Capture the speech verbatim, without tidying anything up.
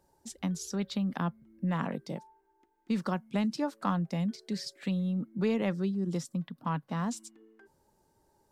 and switching up narrative. We've got plenty of content to stream wherever you're listening to podcasts.